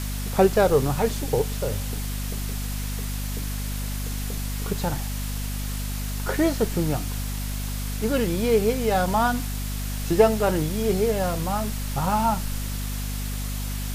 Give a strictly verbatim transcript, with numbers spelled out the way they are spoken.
팔자로는 할 수가 없어요. 그렇잖아요. 그래서 중요한 거예요. 이걸 이해해야만, 지장간을 이해해야만, 아,